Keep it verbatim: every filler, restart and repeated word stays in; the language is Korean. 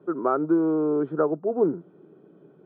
만드시라고 뽑은